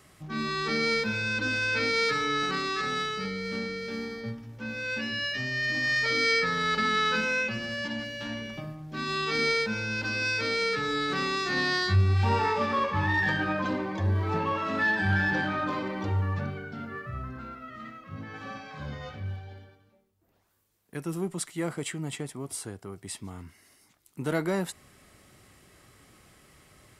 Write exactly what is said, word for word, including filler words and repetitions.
Этот выпуск я хочу начать вот с этого письма. Дорогая...